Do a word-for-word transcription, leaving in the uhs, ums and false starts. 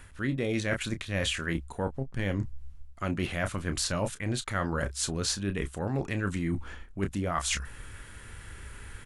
Three days after the catastrophe, Corporal Pym, on behalf of himself and his comrades, solicited a formal interview with the officer.